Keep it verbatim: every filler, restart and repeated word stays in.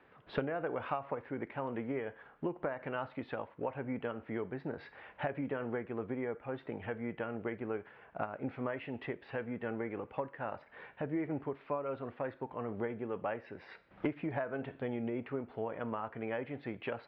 So now that we're halfway through the calendar year, look back and ask yourself, what have you done for your business? Have you done regular video posting? Have you done regular uh, information tips? Have you done regular podcasts? Have you even put photos on Facebook on a regular basis? If you haven't, then you need to employ a marketing agency, just